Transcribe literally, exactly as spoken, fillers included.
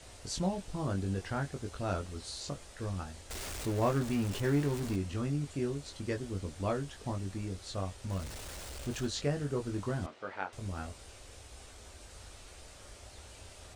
The small pond in the track of the cloud was sucked dry, the water being carried over the adjoining fields together with a large quantity of soft mud, which was scattered over the ground for half a mile.